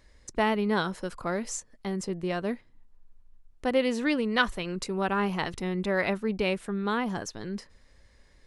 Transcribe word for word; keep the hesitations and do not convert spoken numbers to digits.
"It's bad enough, of course," answered the other. "But it is really nothing to what I have to endure every day from my husband."